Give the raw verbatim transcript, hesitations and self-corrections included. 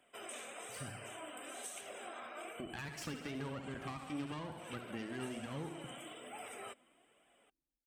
Who acts like they know what they're talking about, but they really don't.